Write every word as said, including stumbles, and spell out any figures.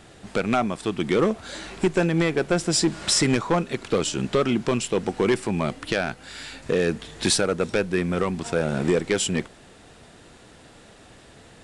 περνάμε αυτόν τον καιρό ήταν μια κατάσταση συνεχών εκπτώσεων. Τώρα λοιπόν στο αποκορύφωμα πια ε, τις σαράντα πέντε ημερών που θα διαρκέσουν οι εκπτώσεις